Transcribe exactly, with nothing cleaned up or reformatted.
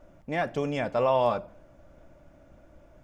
เนี่ยจูเนียร์ตลอด